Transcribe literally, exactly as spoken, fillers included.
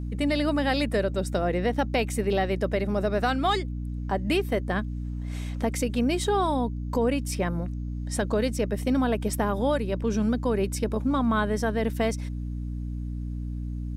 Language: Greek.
Γιατί είναι λίγο μεγαλύτερο το story. Δεν θα παίξει δηλαδή το περίφημο «The Pedon Mall». Αντίθετα, θα ξεκινήσω κορίτσια μου. Στα κορίτσια απευθύνομαι, αλλά και στα αγόρια που ζουν με κορίτσια, που έχουν μαμάδες, αδερφές.